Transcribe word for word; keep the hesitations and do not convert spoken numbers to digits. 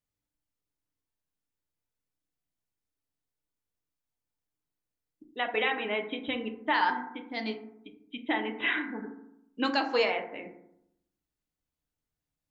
La pirámide de Chichen Itza, Chichen, It- Chichen Itza. Nunca fui a ese.